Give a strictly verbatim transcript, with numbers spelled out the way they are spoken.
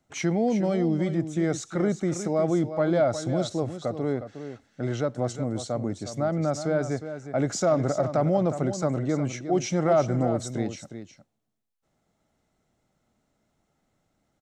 К чему, но и увидите скрытые силовые поля смыслов, которые лежат в основе событий. С нами на связи Александр Артамонов. Александр Генович, очень рады новой встрече.